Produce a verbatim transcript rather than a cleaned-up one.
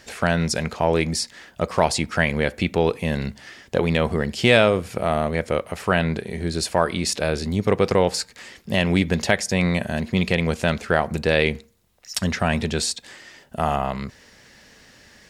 friends and colleagues across Ukraine. We have people in that we know who are in Kiev. Uh, we have a, a friend who's as far east as Dnipropetrovsk, and we've been texting and communicating with them throughout the day and trying to just um,